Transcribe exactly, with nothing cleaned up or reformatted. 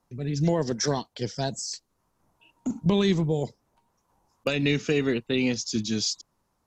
but he's more of a drunk, if that's believable. My new favorite thing is to just